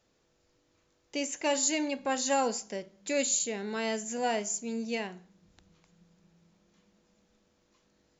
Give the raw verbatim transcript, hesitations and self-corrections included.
ты скажи мне пожалуйста теща моя злая свинья